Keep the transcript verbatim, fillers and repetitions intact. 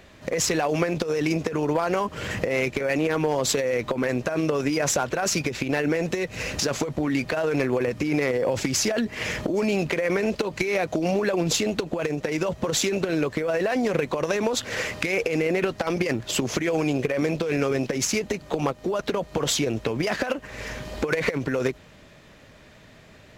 Es el aumento del interurbano eh, que veníamos eh, comentando días atrás y que finalmente ya fue publicado en el boletín eh, oficial. Un incremento que acumula un ciento cuarenta y dos por ciento en lo que va del año. Recordemos que en enero también sufrió un incremento del noventa y siete coma cuatro por ciento. Viajar, por ejemplo, de